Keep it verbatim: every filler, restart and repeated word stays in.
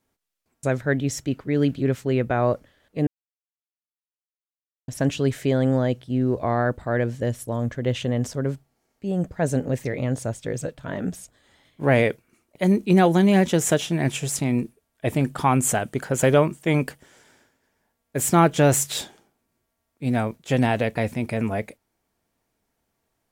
I've heard you speak really beautifully about in essentially feeling like you are part of this long tradition and sort of being present with your ancestors at times. Right. And, you know, lineage is such an interesting, I think, concept, because I don't think it's not just, you know, genetic, I think, and like